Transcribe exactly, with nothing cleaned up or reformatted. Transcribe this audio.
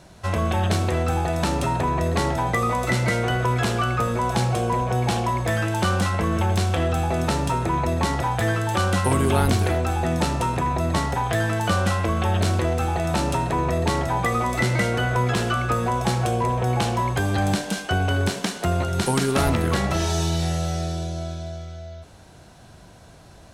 Orlando.